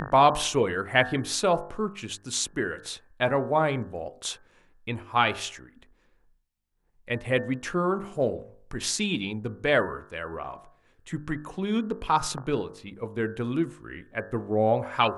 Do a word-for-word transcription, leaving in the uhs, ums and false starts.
Bob Sawyer had himself purchased the spirits at a wine vault in High Street, and had returned home, preceding the bearer thereof, to preclude the possibility of their delivery at the wrong house.